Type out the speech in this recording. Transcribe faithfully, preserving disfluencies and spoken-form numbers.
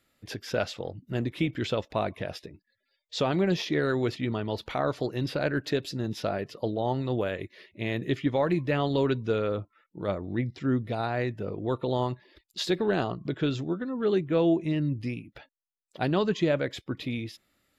successful and to keep yourself podcasting. So I'm going to share with you my most powerful insider tips and insights along the way. And if you've already downloaded the uh, read-through guide, the work-along, stick around because we're going to really go in deep. I know that you have expertise